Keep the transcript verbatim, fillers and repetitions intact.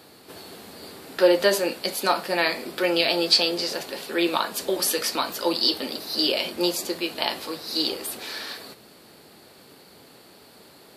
but it doesn't, it's not going to bring you any changes after three months or six months or even a year. It needs to be there for years.